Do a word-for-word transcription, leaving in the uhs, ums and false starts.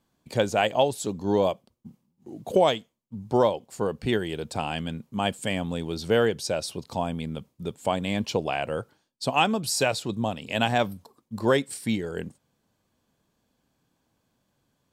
because I also grew up quite broke for a period of time, and my family was very obsessed with climbing the, the financial ladder. So I'm obsessed with money, and I have great fear and